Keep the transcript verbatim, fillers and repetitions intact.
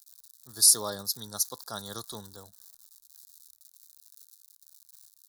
wysyłając mi na spotkanie rotundę.